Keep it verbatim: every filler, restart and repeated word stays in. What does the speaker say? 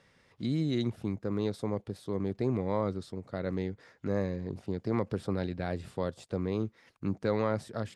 E, enfim, também eu sou uma pessoa meio teimosa, eu sou um cara meio, né, enfim, eu tenho uma personalidade forte também, então acho, acho